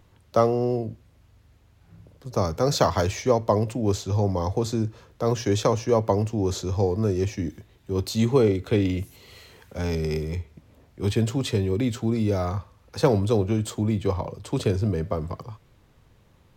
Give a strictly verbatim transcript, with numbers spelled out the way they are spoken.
当不知道当小孩需要帮助的时候嘛，或是当学校需要帮助的时候，那也许有机会可以，诶，有钱出钱，有力出力啊。像我们这种就出力就好了，出钱是没办法啦。